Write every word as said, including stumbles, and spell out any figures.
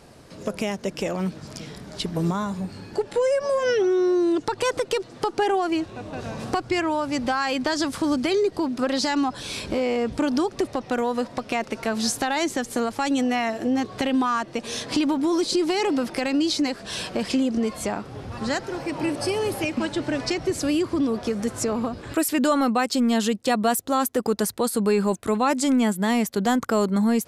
Пакетики он, чи бумагу. Купуємо м, пакетики паперові, паперові, да, і навіть в холодильнику бережемо е, продукти в паперових пакетиках, вже стараюся в целофані не, не тримати. Хлібобулочні вироби в керамічних е, хлібницях. Вже трохи привчилися і хочу привчити своїх онуків до цього. Про свідоме бачення життя без пластику та способи його впровадження знає студентка одного із